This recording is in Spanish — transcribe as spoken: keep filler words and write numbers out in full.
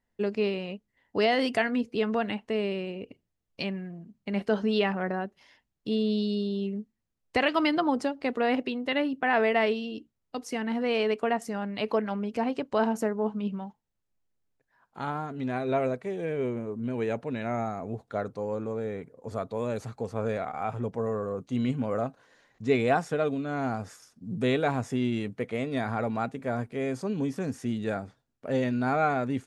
lo que voy a dedicar mi tiempo en este, en, en estos días, ¿verdad? Y te recomiendo mucho que pruebes Pinterest y para ver ahí opciones de decoración económicas y que puedas hacer vos mismo. Ah, mira, la verdad que me voy a poner a buscar todo lo de, o sea, todas esas cosas de hazlo por ti mismo, ¿verdad? Llegué a hacer algunas velas así pequeñas, aromáticas, que son muy sencillas, eh, nada